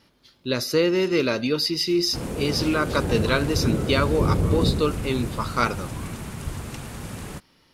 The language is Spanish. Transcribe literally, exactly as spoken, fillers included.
La sede de la Diócesis es la Catedral de Santiago Apóstol en Fajardo.